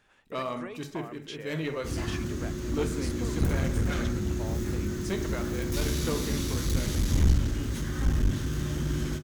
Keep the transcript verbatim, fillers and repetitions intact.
Um, just if, if, if any of us listening just sit back and kind of think about that, let it soak in for a second.